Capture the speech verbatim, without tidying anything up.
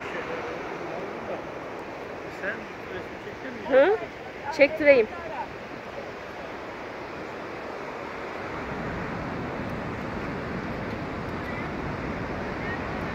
Sen resim çektir misin? Hı? Çektireyim.